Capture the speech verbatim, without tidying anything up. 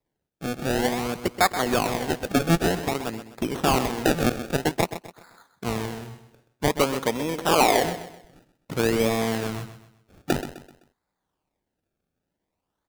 thì uh, TikTok là dọn thôi mình chỉ so mình trên TikTok. Uh, mô tuần cũng khá là ổn thì uh,